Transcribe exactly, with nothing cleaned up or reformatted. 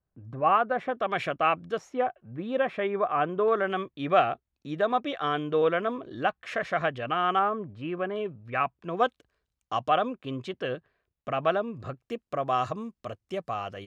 द्वादशतमशताब्दस्य वीरशैवआन्दोलनम् इव इदमपि आन्दोलनं लक्षशः जनानां जीवने व्याप्नुवत् अपरं किञ्चित् प्रबलं भक्तिप्रवाहं प्रत्यपादयत्।